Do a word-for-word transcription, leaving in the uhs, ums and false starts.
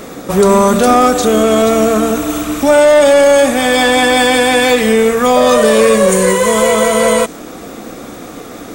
Your daughter, where you rolling river.